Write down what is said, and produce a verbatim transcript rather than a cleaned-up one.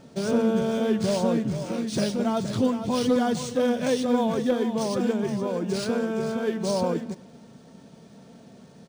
ای وای چقدر خون پر گشته ای وای ای وای ای وای ای وای